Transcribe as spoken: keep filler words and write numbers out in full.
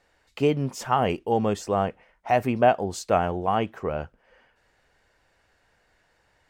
skin tight, almost like heavy metal style lycra.